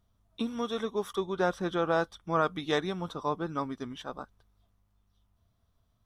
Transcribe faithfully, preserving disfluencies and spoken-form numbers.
این مدل گفتگو در تجارت مربیگری متقابل نامیده می شود.